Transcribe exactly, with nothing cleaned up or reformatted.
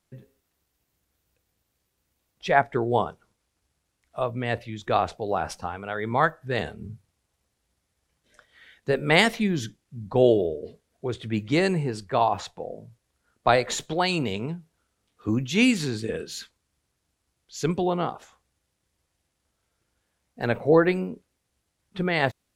chapter one of Matthew's gospel last time, and I remarked then that Matthew's goal was to begin his gospel by explaining who Jesus is. Simple enough. And according to Matthew,